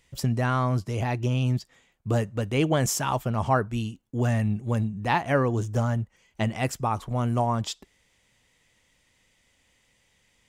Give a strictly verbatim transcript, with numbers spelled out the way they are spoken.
ups and downs. They had games, but but they went south in a heartbeat when when that era was done and Xbox One launched.